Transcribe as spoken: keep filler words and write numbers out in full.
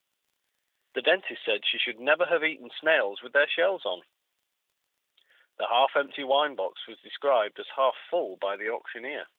The dentist said she should never have eaten snails with their shells on. The half-empty wine box was described as half full by the auctioneer.